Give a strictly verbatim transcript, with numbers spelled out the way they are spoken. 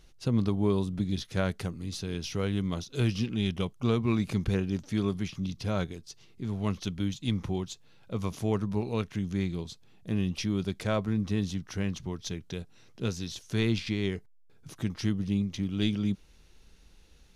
Some of the world's biggest car companies say Australia must urgently adopt globally competitive fuel efficiency targets if it wants to boost imports of affordable electric vehicles and ensure the carbon-intensive transport sector does its fair share of contributing to legally